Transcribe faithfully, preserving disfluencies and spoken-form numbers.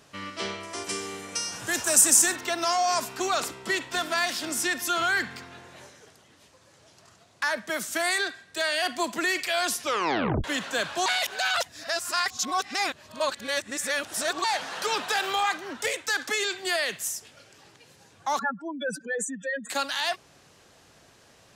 Bitte, Sie sind genau auf Kurs. Bitte weichen Sie zurück. Ein Befehl der Republik Österreich. Bitte. Er sagt schon nicht. Macht nicht die selbst. Guten Morgen, bitte bilden jetzt. Auch ein Bundespräsident kann ein...